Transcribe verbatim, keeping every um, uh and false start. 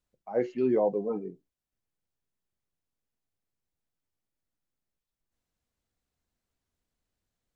I feel you all the way.